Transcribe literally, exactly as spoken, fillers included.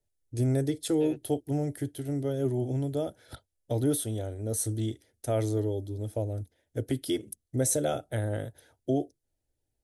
Dinledikçe o Evet. toplumun, kültürün böyle ruhunu da alıyorsun yani, nasıl bir tarzları olduğunu falan. Ya peki mesela e, o